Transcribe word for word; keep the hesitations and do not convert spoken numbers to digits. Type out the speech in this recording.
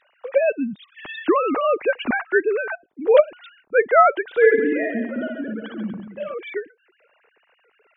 What? The gods exceed. Oh, sure.